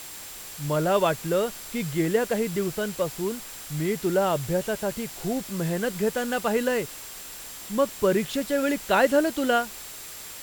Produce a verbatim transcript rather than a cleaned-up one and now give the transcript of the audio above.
मला वाटलं की गेल्या काही दिवसांपासून मी तुला अभ्यासासाठी खूप मेहनत घेताना पाहिलंय. मग परीक्षेच्या वेळी काय झालं तुला?